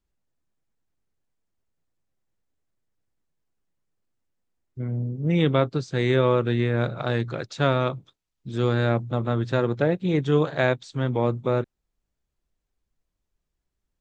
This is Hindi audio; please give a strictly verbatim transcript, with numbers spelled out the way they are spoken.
हम्म, नहीं ये बात तो सही है। और ये एक अच्छा जो है अपना अपना विचार बताया कि ये जो एप्स में बहुत बार